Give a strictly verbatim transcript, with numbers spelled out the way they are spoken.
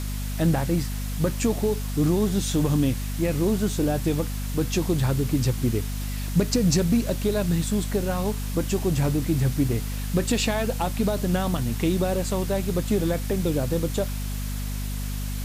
And that is बच्चों को रोज सुबह में या रोज सुलाते वक्त बच्चों को जादू की झप्पी दे। बच्चा जब भी अकेला महसूस कर रहा हो बच्चों को जादू की झप्पी दे। बच्चा शायद आपकी बात ना माने, कई बार ऐसा होता है कि बच्चे रिलैक्टेंट हो जाते हैं, बच्चा